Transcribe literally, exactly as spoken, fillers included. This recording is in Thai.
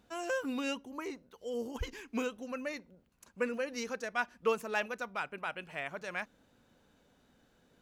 มือกูไม่โอ้ยมือกูมันไม่มันไม่ดีเข้าใจปะโดนสไลม์ก็จะบาดเป็นบาดเป็นแผลเข้าใจไหม